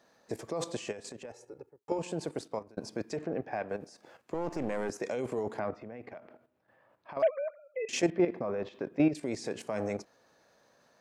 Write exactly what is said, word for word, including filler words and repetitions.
For Gloucestershire suggests that the proportions of respondents with different impairments broadly mirrors the overall county makeup. However, it should be acknowledged that these research findings